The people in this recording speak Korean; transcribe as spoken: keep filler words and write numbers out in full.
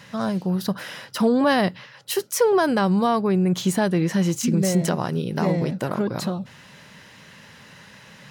아이고, 그래서 정말 추측만 난무하고 있는 기사들이 사실 지금 네. 진짜 많이 나오고 네. 있더라고요. 그렇죠.